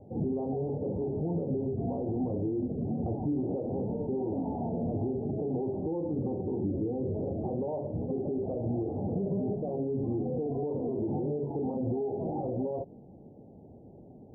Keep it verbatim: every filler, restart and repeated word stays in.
E lamenta profundamente mais uma vez aquilo que aconteceu. A gente tomou todas as providências, a nossa Secretaria de Saúde tomou a providência, mandou as nossas